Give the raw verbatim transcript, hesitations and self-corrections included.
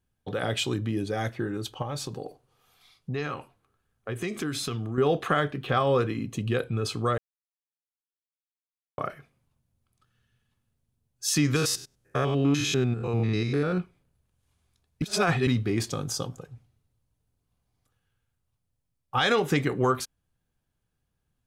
to actually be as accurate as possible. Now, I think there's some real practicality to getting this right. See, this evolution omega, it's not to be based on something. I don't think it works